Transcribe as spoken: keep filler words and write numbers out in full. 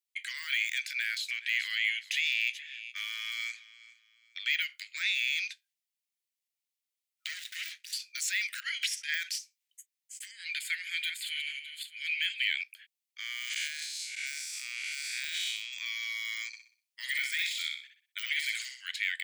Gardi, International, D R U G, uh, leader blamed those groups, the same groups that formed the seven hundred to one million uh, uh, organization. I'm using code words here.